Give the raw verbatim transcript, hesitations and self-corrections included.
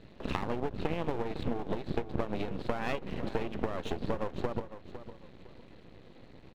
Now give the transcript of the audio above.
Hollywood Sam away smoothly, sixth on the inside. Sagebrush is settled, settled.